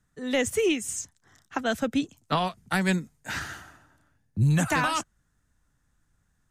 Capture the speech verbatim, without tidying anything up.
Lesties har været forbi. Nå, ej, men... Nå. Der er...